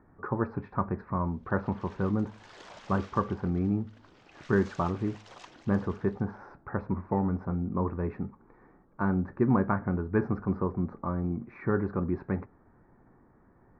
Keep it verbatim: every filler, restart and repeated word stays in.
It covers such topics from personal fulfillment, life purpose and meaning, spirituality, mental fitness, personal performance and motivation. And given my background as a business consultant, I'm sure there's going to be a sprinkle